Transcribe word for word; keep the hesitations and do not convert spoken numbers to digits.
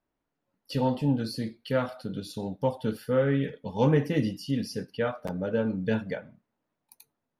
Tirant une de ces cartes de son portefeuille: — Remettez, dit-il, cette carte à madame Bergam.